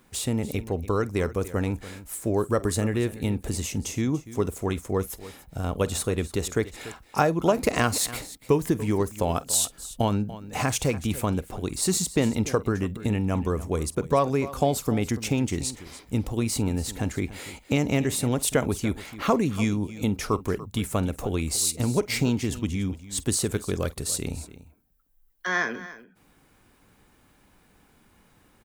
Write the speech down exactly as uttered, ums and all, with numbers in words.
and April Berg. They are both running for representative in position two for the forty-fourth uh, legislative district. I would like to ask both of your thoughts on hashtag defund the police. This has been interpreted in a number of ways, but broadly it calls for major changes in policing in this country. Ann Anderson, let's start with you. How do you interpret defund the police, and what changes would you specifically like to see? Um.